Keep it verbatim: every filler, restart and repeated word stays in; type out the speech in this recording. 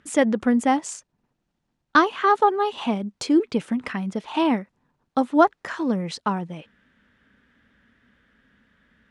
said the princess. "I have on my head two different kinds of hair. Of what colors are they?"